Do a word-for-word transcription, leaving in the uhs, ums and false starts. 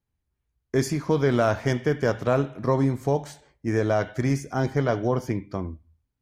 Es hijo del agente teatral Robin Fox y de la actriz Angela Worthington.